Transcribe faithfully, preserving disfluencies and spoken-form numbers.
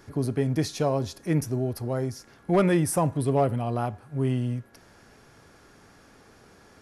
Chemicals are being discharged into the waterways. When these samples arrive in our lab, we